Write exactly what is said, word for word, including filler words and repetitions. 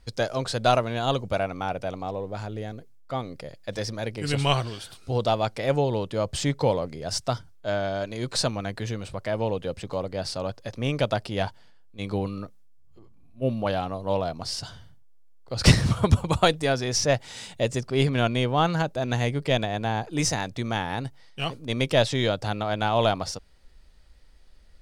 onko se Darwinin alkuperäinen määritelmä ollut vähän liian kankea? Et esimerkiksi hyvin mahdollista. Puhutaan vaikka evoluutiopsykologiasta, öö, niin yksi semmoinen kysymys vaikka evoluutiopsykologiassa on, että et minkä takia niin kun mummoja on olemassa. Koska pointti on siis se, että sit kun ihminen on niin vanha, että hän ei kykene enää lisääntymään, ja. niin mikä syy on, että hän on enää olemassa.